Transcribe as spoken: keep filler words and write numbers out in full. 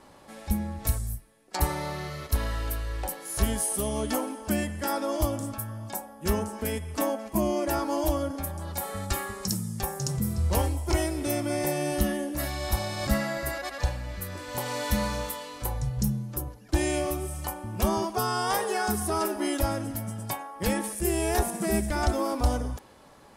Si soy un pecador, yo peco por amor. Compréndeme, Dios, no vayas a olvidar que si es pecado amar.